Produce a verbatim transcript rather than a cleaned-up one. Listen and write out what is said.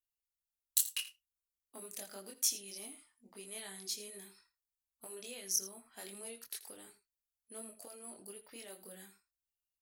Omutaka gutiire gwine erangi ina omuri ezo harimu erikutukura n'omukono gurikwiragura.